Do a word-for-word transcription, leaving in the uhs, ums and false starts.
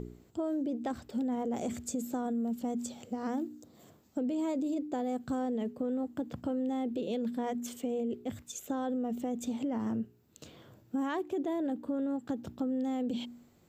قم بالضغط هنا على اختصار مفاتيح العام، وبهذه الطريقة نكون قد قمنا بإلغاء تفعيل اختصار مفاتيح العام، وهكذا نكون قد قمنا بحفظ